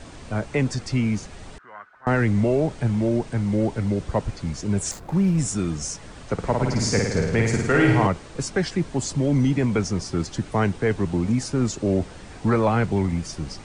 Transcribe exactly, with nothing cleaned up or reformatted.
uh, entities who are acquiring more and more and more and more properties, and it squeezes the property sector. It makes it very hard, especially for small, medium businesses, to find favorable leases or reliable leases.